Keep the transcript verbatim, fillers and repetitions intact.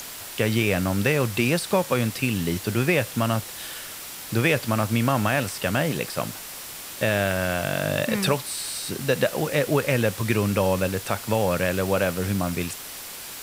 genom det, och det skapar ju en tillit, och då vet man att då vet man att min mamma älskar mig liksom. Eh, mm. trots det, och, eller på grund av eller tack vare eller whatever, hur man vill